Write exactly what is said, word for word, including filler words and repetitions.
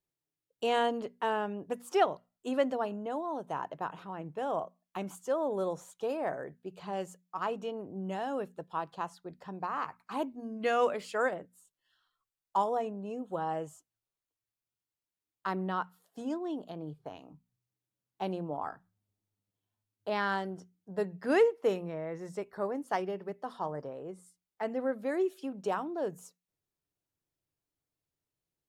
And, um, but still, even though I know all of that about how I'm built, I'm still a little scared because I didn't know if the podcast would come back. I had no assurance. All I knew was I'm not feeling anything anymore. And the good thing is, is it coincided with the holidays and there were very few downloads